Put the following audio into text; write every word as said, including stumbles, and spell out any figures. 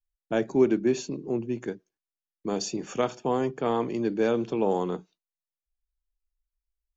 Hy koe de bisten ûntwike, mar syn frachtwein kaam yn de berm telâne.